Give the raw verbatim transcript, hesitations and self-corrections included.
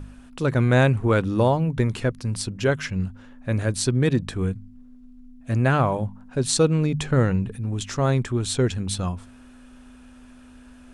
like a man who had long been kept in subjection and had submitted to it, and now had suddenly turned and was trying to assert himself.